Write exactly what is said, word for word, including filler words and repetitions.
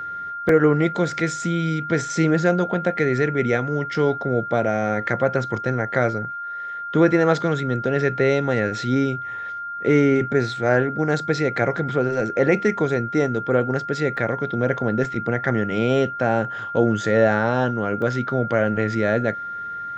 Pero lo único es que sí, pues sí me estoy dando cuenta que sí serviría mucho como para capa de transporte en la casa. Tú que tienes más conocimiento en ese tema y así, eh, pues alguna especie de carro que pues, o sea, eléctricos entiendo, pero alguna especie de carro que tú me recomiendes, tipo una camioneta o un sedán o algo así como para necesidades de acá.